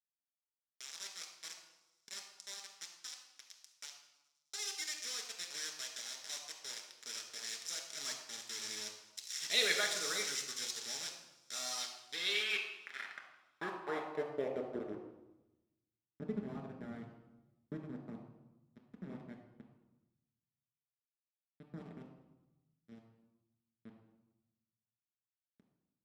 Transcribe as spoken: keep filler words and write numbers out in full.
Anyway, back to the Rangers for just a moment. Uh,